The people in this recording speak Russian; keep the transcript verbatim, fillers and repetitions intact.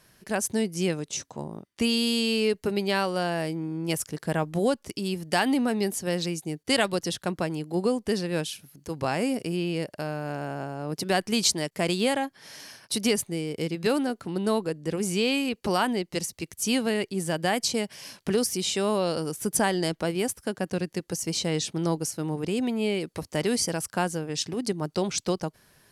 Красную девочку. Ты поменяла несколько работ, и в данный момент своей жизни ты работаешь в компании Google, ты живешь в Дубае, и э, у тебя отличная карьера, чудесный ребенок, много друзей, планы, перспективы и задачи, плюс еще социальная повестка, которой ты посвящаешь много своему времени, повторюсь, рассказываешь людям о том, что такое.